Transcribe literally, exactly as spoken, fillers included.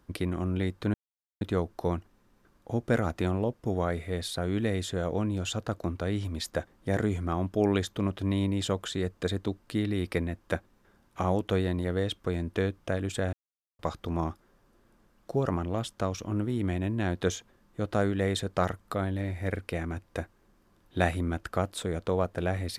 on liittynyt joukkoon. Operaation loppuvaiheessa yleisöä on jo satakunta ihmistä ja ryhmä on pullistunut niin isoksi, että se tukkii liikennettä. Autojen ja vespojen tööttäily sää tapahtumaa. Kuorman lastaus on viimeinen näytös, jota yleisö tarkkailee herkeämättä. Lähimmät katsojat ovat lähes